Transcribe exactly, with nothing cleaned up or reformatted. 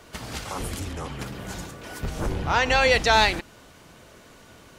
I know you're dying.